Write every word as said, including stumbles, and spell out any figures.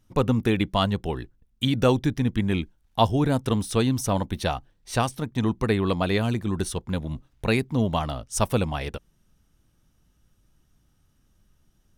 പദം തേടി പാഞ്ഞപ്പോൾ ഈ ദൗത്യത്തിനു പിന്നിൽ അഹോരാത്രം സ്വയം സമർപ്പിച്ച ശാസ്ത്രജ്ഞരുൾപ്പെടെയുള്ള മലയാളികളുടെ സ്വപ്നവും പ്രയത്നവുമാണ് സഫലമായത്